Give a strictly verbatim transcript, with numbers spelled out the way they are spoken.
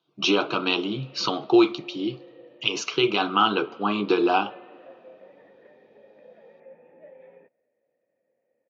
Giacomelli, son coéquipier, inscrit également le point de la